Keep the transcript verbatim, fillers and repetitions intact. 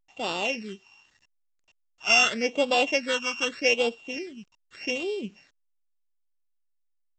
Pode. Ah, no começo às vezes você chega assim, sim.